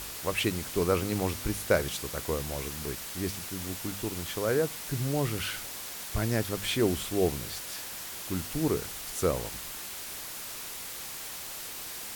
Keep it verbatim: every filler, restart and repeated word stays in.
вообще никто даже не может представить, что такое может быть. Если ты двукультурный человек, ты можешь понять вообще условность культуры в целом.